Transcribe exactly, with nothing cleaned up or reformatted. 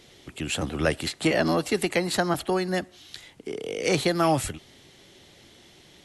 ο κ. Ανδρουλάκης. Και αναρωτιέται κανείς αν αυτό είναι, έχει ένα όφελο.